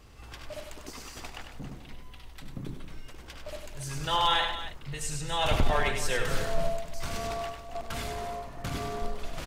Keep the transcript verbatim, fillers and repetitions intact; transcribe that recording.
This is not... This is not a party server.